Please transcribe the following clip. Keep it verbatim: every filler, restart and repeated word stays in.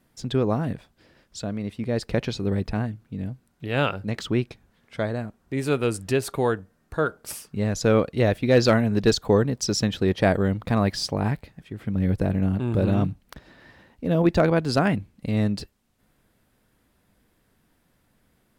listen to it live. So, I mean, if you guys catch us at the right time, you know, yeah, next week, try it out. These are those Discord perks. Yeah. So, yeah, if you guys aren't in the Discord, it's essentially a chat room, kind of like Slack, if you're familiar with that or not. Mm-hmm. But, um, you know, we talk about design, and